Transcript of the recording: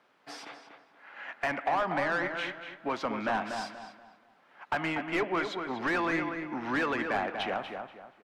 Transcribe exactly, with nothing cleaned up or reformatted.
And our marriage was a mess. I mean, it was really, really bad, Jeff.